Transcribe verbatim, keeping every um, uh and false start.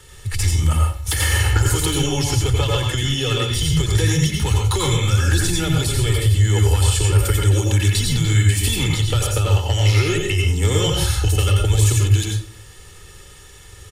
Le fauteuil rouge se prépare à accueillir l'équipe d'alibi point com. Le cinéma pressuré figure sur la feuille de route de l'équipe de, du film qui passe par Angers et Niort pour faire la promotion de deux